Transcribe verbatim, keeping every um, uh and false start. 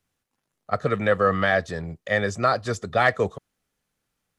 I could have never imagined. And it's not just the Geico